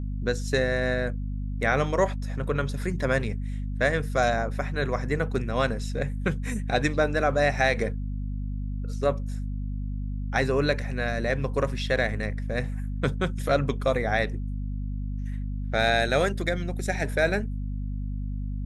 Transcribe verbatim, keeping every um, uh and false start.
بس آه، يعني لما رحت احنا كنا مسافرين تمانية، فاهم؟ ف... فاحنا لوحدنا كنا ونس، فاهم؟ قاعدين بقى بنلعب اي حاجة. بالظبط. عايز اقول لك احنا لعبنا كرة في الشارع هناك، فاهم؟ في قلب القرية عادي. فلو انتوا جاي منكم ساحل فعلا،